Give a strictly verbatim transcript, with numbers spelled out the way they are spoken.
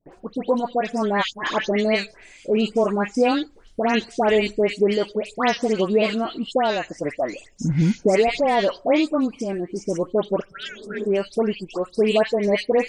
tú como persona a tener información transparente de lo que hace el gobierno y toda la secretaría. Uh-huh. Se había quedado en comisiones y se votó por partidos políticos que iba a tener tres